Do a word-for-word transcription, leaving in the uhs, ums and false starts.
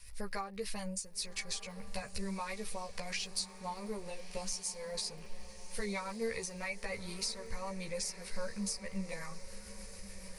For God defends, said Sir Tristram, that through my default thou shouldst longer live thus a Saracen. For yonder is a knight that ye, Sir Palomides, have hurt and smitten down.